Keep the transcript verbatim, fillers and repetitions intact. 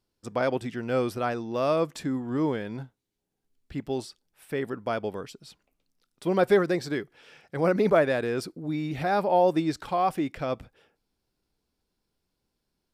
as a Bible teacher, knows that I love to ruin people's favorite Bible verses. It's one of my favorite things to do. And what I mean by that is we have all these coffee cup